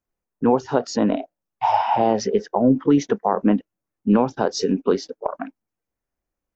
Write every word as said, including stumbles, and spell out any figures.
North Hudson has its own police department, North Hudson Police Department.